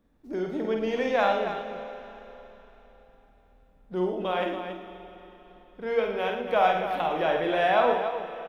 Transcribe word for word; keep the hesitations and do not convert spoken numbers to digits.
ดูพิมพ์วันนี้หรือยังดูไหมเรื่องนั้นกลายเป็นข่าวใหญ่ไปแล้ว